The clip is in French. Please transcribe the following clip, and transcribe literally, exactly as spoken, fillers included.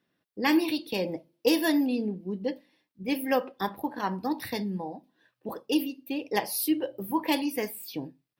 L'Américaine Evelyn Wood développe un programme d'entraînement pour éviter la subvocalisation.